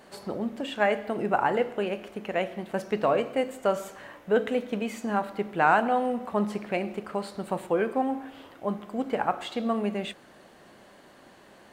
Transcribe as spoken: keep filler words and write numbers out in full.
Unterschreitung über alle Projekte gerechnet. Was bedeutet, dass wirklich gewissenhafte Planung, konsequente Kostenverfolgung und gute Abstimmung mit den